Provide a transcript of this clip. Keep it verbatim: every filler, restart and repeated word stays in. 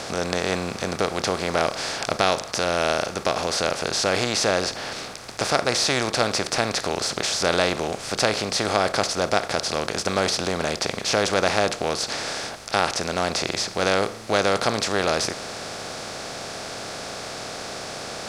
than in, in the book we're talking about, about uh, the butthole surfers. So he says, the fact they sued Alternative Tentacles, which was their label, for taking too high a cut of their back catalogue is the most illuminating. It shows where their head was at in the nineties, where they were, where they were coming to realise that